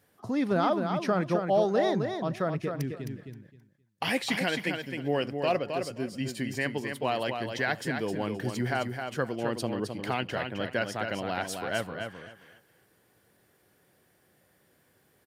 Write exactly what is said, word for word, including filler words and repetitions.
Cleveland, Cleveland I would be trying to go all in on trying to get Nuke in there. I actually kind of think, think more of the thought about this, this, these two examples. That's why I like the Jacksonville one, because you have Trevor Lawrence on the rookie contract, and like that's not going to last forever.